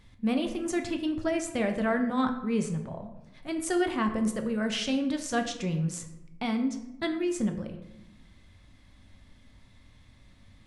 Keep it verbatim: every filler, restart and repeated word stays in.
Many things are taking place there that are not reasonable, and so it happens that we are ashamed of such dreams, and unreasonably.